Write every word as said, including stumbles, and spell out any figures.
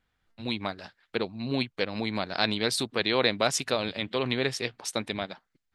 Muy mala, pero muy, pero muy mala. A nivel superior, en básica, en en todos los niveles es bastante mala.